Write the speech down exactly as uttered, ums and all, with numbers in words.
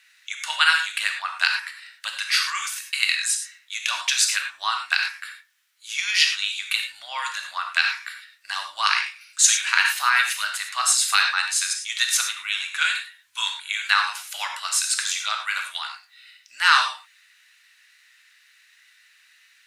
You put one out, you get one back. But the truth is, you don't just get one back. Usually you get more than one back. Now why? So you had five, let's say pluses, five minuses. You did something really good. Boom, you now have four pluses because you got rid of one. Now,